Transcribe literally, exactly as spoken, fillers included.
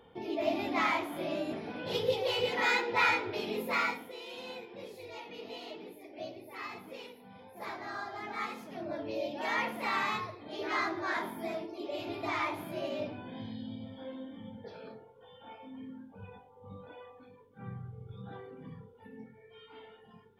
Gideri dersin, iki kelimenden biri sensin. Düşünebilir misin beni sensin? Sana olan aşkımı bir görsen, inanmazsın gideri dersin.